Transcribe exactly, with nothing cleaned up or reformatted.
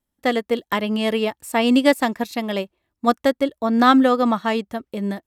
തലത്തിൽ അരങ്ങേറിയ സൈനിക സംഘർഷങ്ങളെ മൊത്തത്തിൽ ഒന്നാം ലോകമഹായുദ്ധം എന്ന്